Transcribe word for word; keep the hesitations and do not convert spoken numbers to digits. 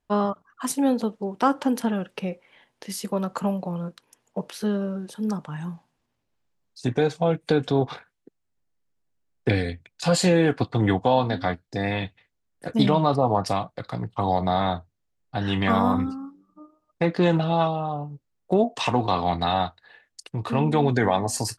아, 하시면서도 따뜻한 차를 이렇게 드시거나 그런 거는 없으셨나 봐요. 집에서 할 때도, 네. 사실 보통 요가원에 갈 때 네. 일어나자마자 약간 가거나 아니면 아, 퇴근하고 바로 가거나 좀 그런 경우들 음, 많았어서